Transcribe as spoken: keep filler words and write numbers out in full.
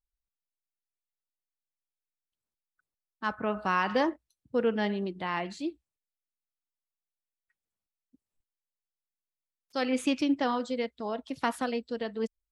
Aprovada por unanimidade. Solicito, então, ao diretor que faça a leitura do